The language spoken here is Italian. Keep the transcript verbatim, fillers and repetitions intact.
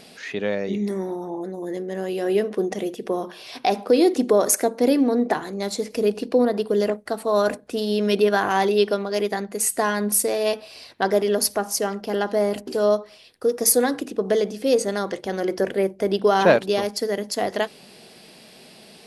Uscirei. No, no, nemmeno io. Io impunterei tipo. Ecco, io tipo scapperei in montagna, cercherei tipo una di quelle roccaforti medievali con magari tante stanze, magari lo spazio anche all'aperto, co- che sono anche tipo belle difese, no? Perché hanno le torrette di guardia, Certo. eccetera, eccetera.